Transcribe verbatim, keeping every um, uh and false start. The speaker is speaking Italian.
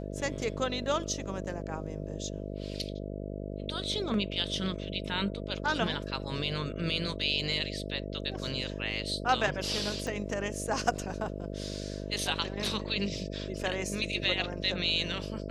Senti, e con i dolci come te la cavi invece? I dolci non mi piacciono più di tanto, per Ah cui me la no? cavo meno, meno bene rispetto che con il Vabbè, resto. perché non sei interessata, Esatto, altrimenti quindi ti mi faresti diverte sicuramente meno. meno.